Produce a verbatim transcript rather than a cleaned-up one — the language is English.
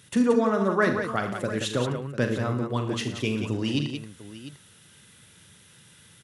Two to one on the red, cried Featherstone, betting on the one which had gained the lead.